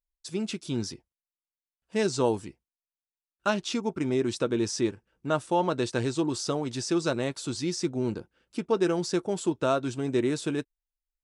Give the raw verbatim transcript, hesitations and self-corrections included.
vinte e quinze. Resolve. Artigo primeiro estabelecer, na forma desta resolução e de seus anexos e segunda, que poderão ser consultados no endereço eletrônico